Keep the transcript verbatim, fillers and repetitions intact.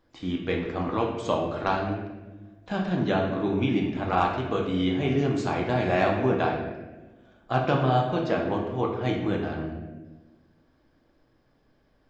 ที่เป็นคำรบสองครั้งถ้าท่านยังกรุงมิลินทราธิบดีให้เลื่อมใสได้แล้วเมื่อใดอาตมาก็จะลดโทษให้เมื่อนั้น